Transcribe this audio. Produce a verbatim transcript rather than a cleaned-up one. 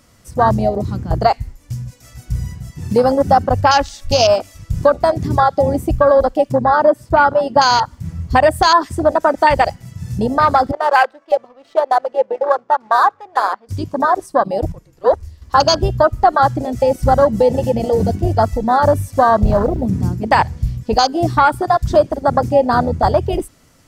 ಸ್ವಾಮಿ ಅವರು ಹಾಗಾದ್ರೆ ದಿವಂಗತ ಪ್ರಕಾಶ್ಗೆ ಕೊಟ್ಟಂತ ಮಾತು ಉಳಿಸಿಕೊಳ್ಳುವುದಕ್ಕೆ ಕುಮಾರಸ್ವಾಮಿ ಈಗ ಹರಸಾಹಸವನ್ನ ಪಡ್ತಾ ಇದ್ದಾರೆ. ನಿಮ್ಮ ಮಗನ ರಾಜಕೀಯ ಭವಿಷ್ಯ ನಮಗೆ ಬಿಡುವಂತ ಮಾತನ್ನ ಎಚ್ ಡಿ ಕುಮಾರಸ್ವಾಮಿ ಅವರು ಕೊಟ್ಟಿದ್ರು. ಹಾಗಾಗಿ ಕೊಟ್ಟ ಮಾತಿನಂತೆ ಸ್ವರೂಪ್ ಬೆನ್ನಿಗೆ ನಿಲ್ಲುವುದಕ್ಕೆ ಈಗ ಕುಮಾರಸ್ವಾಮಿ ಅವರು ಮುಂದಾಗಿದ್ದಾರೆ. ಹೀಗಾಗಿ ಹಾಸನ ಕ್ಷೇತ್ರದ ಬಗ್ಗೆ ನಾನು ತಲೆ ಕೆಡಿಸ್